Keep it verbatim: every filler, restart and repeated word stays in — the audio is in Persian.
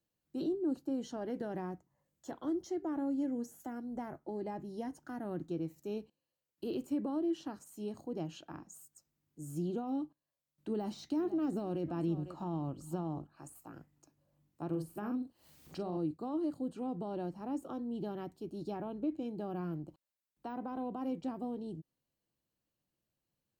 به این نکته اشاره دارد که آنچه برای رستم در اولویت قرار گرفته اعتبار شخصی خودش است، زیرا دو لشکر نظاره بر این کار زار هستند و رستم جایگاه خود را بالاتر از آن می‌داند که دیگران بپندارند در برابر جوانی